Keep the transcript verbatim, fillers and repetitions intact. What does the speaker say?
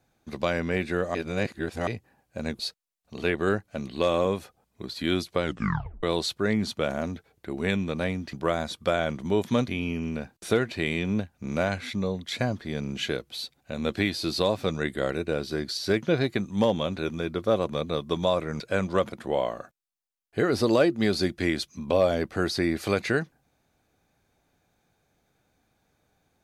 by a major and Labor and Love was used by the Royal Springs Band to win the nineteen Brass Band Movement in thirteen national championships, and the piece is often regarded as a significant moment in the development of the modern and repertoire. Here is a light music piece by Percy Fletcher.